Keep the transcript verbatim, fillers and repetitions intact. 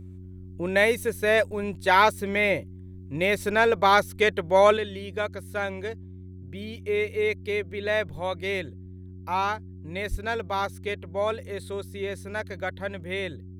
उन्नैस सए उनचासमे, national basketball लीगक सङ्ग बीएए के विलय भऽ गेल आ नेशनल बास्केटबॉल एसोसिएशनक गठन भेल।